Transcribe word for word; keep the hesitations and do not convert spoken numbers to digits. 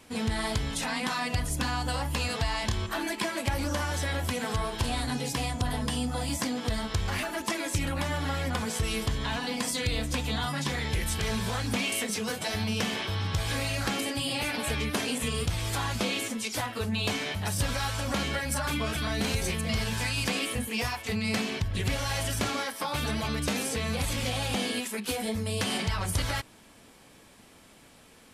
You're mad, trying hard not to smile though I feel bad. I'm the kind of guy you lost at a funeral. Can't understand what I mean, well you soon will. I have a tendency to wear mine on my sleeve. I have a history of taking off my shirt. It's been one week since you looked at me. Threw your arms in the air and said you're crazy. Five days since you tackled me. I've still got the rug burns on both my knees. It's been three days since the afternoon. You realize it's not my fault, the moment too soon. Yesterday you'd forgiven me, and now I sit back.